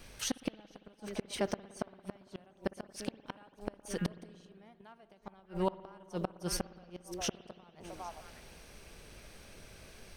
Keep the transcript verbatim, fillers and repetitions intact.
Wszystkie nasze placówki światowe są w węźle radpecowskim, a Radpec do tej zimy, nawet jak ona by była bardzo, bardzo sroga, jest przygotowany.